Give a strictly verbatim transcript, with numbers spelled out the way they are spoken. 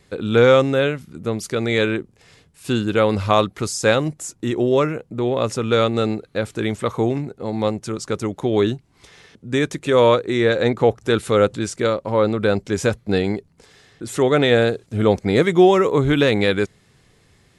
Löner, de ska ner fyra komma fem procent i år då, alltså lönen efter inflation om man tro, ska tro K I. Det tycker jag är en cocktail för att vi ska ha en ordentlig sättning. Frågan är hur långt ner vi går och hur länge det